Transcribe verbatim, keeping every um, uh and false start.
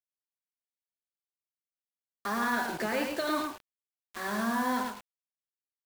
あ、外観。あ